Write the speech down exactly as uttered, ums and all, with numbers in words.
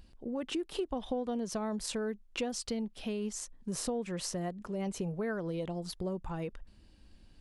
"Would you keep a hold on his arm, sir, just in case?" the soldier said, glancing warily at Ulf's blowpipe.